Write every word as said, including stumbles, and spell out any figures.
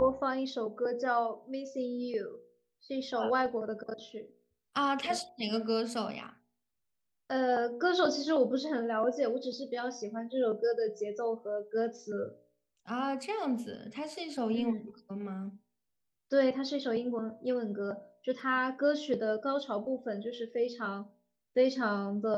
播放一首歌叫《Missing You》，是一首外国的歌曲。啊，他是哪个歌手呀？呃，歌手其实我不是很了解，我只是比较喜欢这首歌的节奏和歌词。啊，这样子，它是一首英文嗯，歌吗？对，它是一首英国英文歌，就它歌曲的高潮部分就是非常非常的。